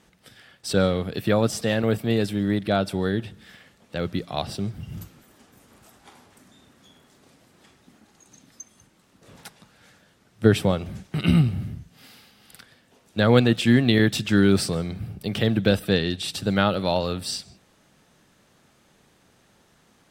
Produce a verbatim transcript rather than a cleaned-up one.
So if y'all would stand with me as we read God's word, that would be awesome. Verse one. Now when they drew near to Jerusalem and came to Bethphage, to the Mount of Olives,